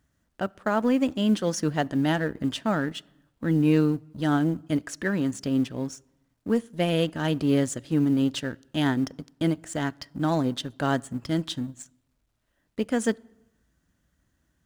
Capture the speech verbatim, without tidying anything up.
But probably the angels who had the matter in charge were new, young, inexperienced angels with vague ideas of human nature and an inexact knowledge of God's intentions. Because a